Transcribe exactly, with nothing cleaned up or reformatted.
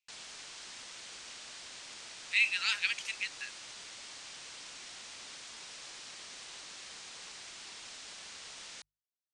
في جراح حاجات كتير جدا.